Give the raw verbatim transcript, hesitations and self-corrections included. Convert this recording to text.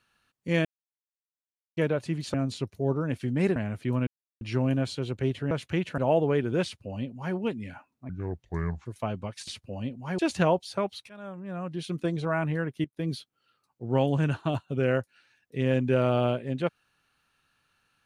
And T V Sound supporter. And if you made it, if you want to join us as a Patreon, Patreon all the way to this point, why wouldn't you? Like, go plan for five bucks at this point. Why? It just helps, helps kind of, you know, do some things around here to keep things rolling uh, there. And, uh, and just